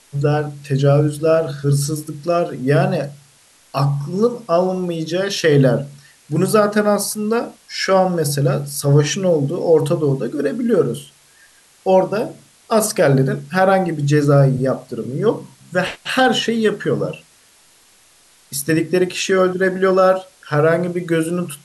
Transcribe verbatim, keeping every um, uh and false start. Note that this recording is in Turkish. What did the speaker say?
tecavüzler, hırsızlıklar yani aklın alınmayacağı şeyler. Bunu zaten aslında şu an mesela savaşın olduğu Orta Doğu'da görebiliyoruz. Orada askerlerin herhangi bir cezai yaptırımı yok ve her şeyi yapıyorlar. İstedikleri kişiyi öldürebiliyorlar. Herhangi bir gözünü